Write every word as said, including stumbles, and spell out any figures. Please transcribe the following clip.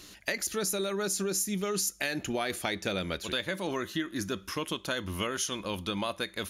Express L R S receivers and Wi-Fi telemetry. What I have over here is the prototype version of the Matek F